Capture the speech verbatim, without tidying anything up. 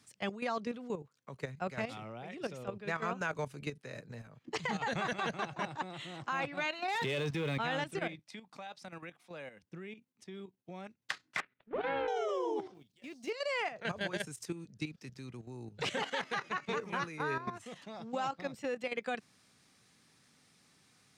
and we all do the woo. Okay. Okay. Gotcha. All right. You look so, so good. Now girl. I'm not gonna forget that. Now. Are you ready? Then? Yeah, let's do it. On all right, let's three, do it. Two claps on a Ric Flair. Three, two, one. Woo! Yes. You did it! My voice is too deep to do the woo. It really is. Welcome to the Day to Go.